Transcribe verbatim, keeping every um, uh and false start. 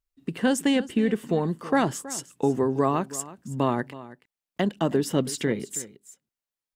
because they appear to form crusts over rocks, bark, and other substrates.